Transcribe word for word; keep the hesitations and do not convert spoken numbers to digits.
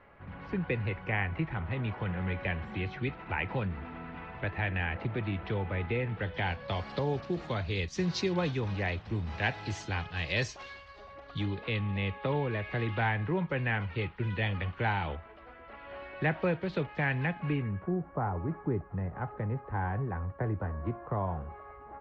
ซึ่งเป็นเหตุการณ์ที่ทำให้มีคนอเมริกันเสียชีวิตหลายคนประธานาธิบดีโจไบเดนประกาศตอบโต้ผู้ก่อเหตุซึ่งเชื่อว่าโยงใยกลุ่มรัฐอิสลาม ไอ เอส ยู เอ็น เนโตและตาลิบานร่วมประนามเหตุรุนแรงดังกล่าวและเปิดประสบการณ์นักบินผู้ฝ่าวิกฤตในอัฟกานิสถานหลังตาลิบันยึดครอง